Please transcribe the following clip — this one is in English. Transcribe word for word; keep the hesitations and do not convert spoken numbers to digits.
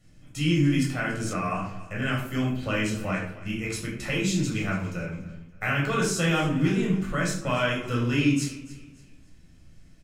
do you who these characters are, and then our film plays with like the expectations we have with them. And I gotta say, I'm really impressed by the lead's